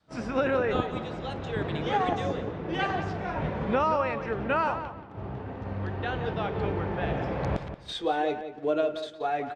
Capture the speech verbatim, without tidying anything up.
This is literally... No, we just left Germany. Yes. What are we doing? Yes! No, Andrew, no! We're done with Oktoberfest. Swag, what up, swag?